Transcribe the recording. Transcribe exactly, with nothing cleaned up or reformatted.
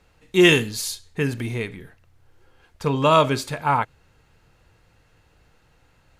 is his behavior. To love is to act.